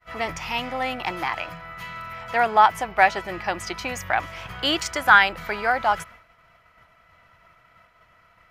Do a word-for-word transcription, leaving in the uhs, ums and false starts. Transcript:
prevent tangling and matting. There are lots of brushes and combs to choose from, each designed for your dog's